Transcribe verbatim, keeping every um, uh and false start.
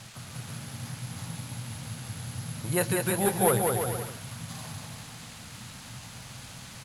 Если ты глухой.